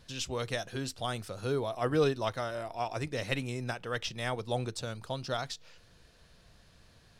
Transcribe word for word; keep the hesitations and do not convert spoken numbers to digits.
to just work out who's playing for who. I, I really like. I I think they're heading in that direction now with longer term contracts.